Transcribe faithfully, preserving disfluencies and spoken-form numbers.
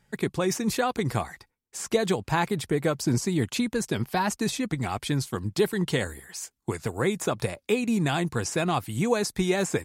Marketplace and shopping cart. Schedule package pickups and see your cheapest and fastest shipping options from different carriers. With rates up to eighty-nine percent off U S P S and